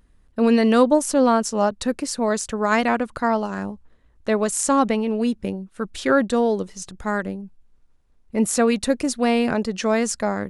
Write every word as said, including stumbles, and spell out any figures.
And when the noble Sir Launcelot took his horse to ride out of Carlisle, there was sobbing and weeping for pure dole of his departing. And so he took his way unto Joyous Gard,